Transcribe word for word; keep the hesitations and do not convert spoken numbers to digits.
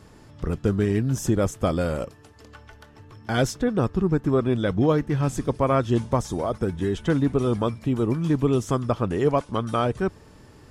ප්‍රථමයෙන් සිරස්තල. ඇස්ටන් අතුරුමැතිවරණයෙන් ලැබූ ඓතිහාසික පරාජයෙන් පසුව අත ජ්‍යෙෂ්ඨ ලිබරල් මන්ත්‍රීවරුන් ලිබරල් සන්ධානයේ වත්මන් නායක